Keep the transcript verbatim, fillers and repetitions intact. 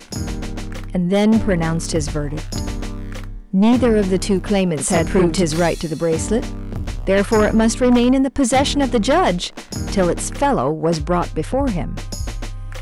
and then pronounced his verdict. Neither of the two claimants had proved his right to the bracelet, therefore it must remain in the possession of the judge till its fellow was brought before him.